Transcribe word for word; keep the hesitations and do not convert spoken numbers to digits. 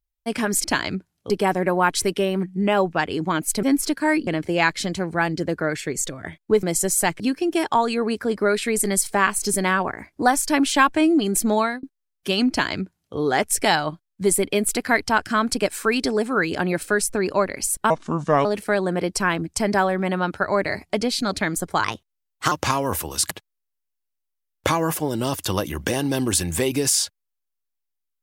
It comes time together to watch the game nobody wants to Instacart and of the action to run to the grocery store. With Missus Second, you can get all your weekly groceries in as fast as an hour. Less time shopping means more game time. Let's go. Visit instacart dot com to get free delivery on your first three orders. Offer valid for a limited time. ten dollars minimum per order. Additional terms apply. How powerful is it? Powerful enough to let your band members in Vegas,